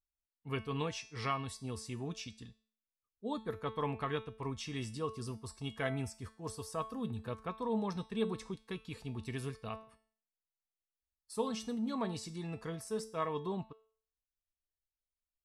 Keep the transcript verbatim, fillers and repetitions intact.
В эту ночь Жанну снился его учитель. Опер, которому когда-то поручили сделать из выпускника минских курсов сотрудника, от которого можно требовать хоть каких-нибудь результатов. Солнечным днем они сидели на крыльце старого дома